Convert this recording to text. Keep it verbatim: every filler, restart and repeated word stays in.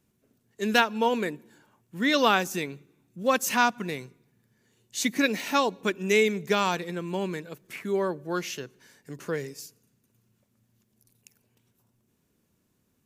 In that moment, realizing what's happening, she couldn't help but name God in a moment of pure worship and praise.